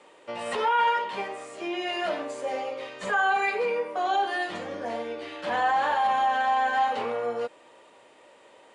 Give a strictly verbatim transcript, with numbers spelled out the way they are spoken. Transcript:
So I can see you and say sorry for the delay. I